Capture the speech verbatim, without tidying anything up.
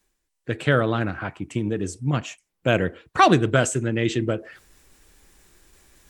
the Carolina hockey team that is much better, probably the best in the nation, but